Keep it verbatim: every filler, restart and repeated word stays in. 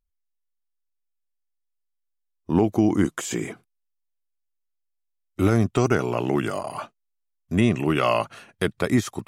Luku yksi. Löin todella lujaa. Niin lujaa, että iskut